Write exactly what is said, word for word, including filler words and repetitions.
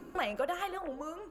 ไหนก็ได้เรื่องของมึง